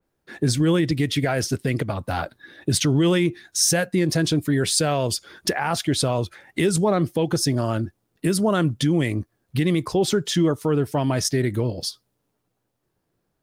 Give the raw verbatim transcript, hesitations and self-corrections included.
is really to get you guys to think about that, is to really set the intention for yourselves, to ask yourselves, is what I'm focusing on, is what I'm doing getting me closer to or further from my stated goals?